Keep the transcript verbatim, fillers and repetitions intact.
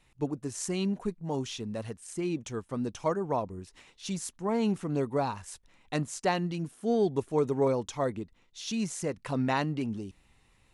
But with the same quick motion that had saved her from the Tartar robbers, she sprang from their grasp, and standing full before the royal target, she said commandingly,